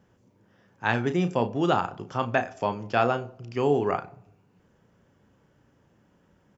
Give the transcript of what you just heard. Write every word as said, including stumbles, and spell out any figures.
I am waiting for Bula to come back from Jalan Joran